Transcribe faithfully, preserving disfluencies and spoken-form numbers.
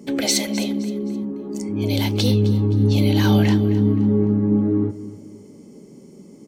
tu presente, en el aquí y en el ahora.